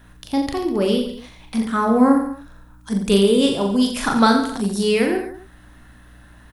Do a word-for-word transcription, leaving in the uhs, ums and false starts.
Can't I wait an hour, a day, a week, a month, a year?